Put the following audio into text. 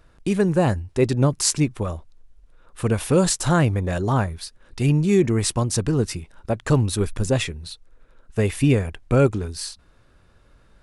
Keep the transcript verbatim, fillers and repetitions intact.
Even then, they did not sleep well. For the first time in their lives, they knew the responsibility that comes with possessions. They feared burglars.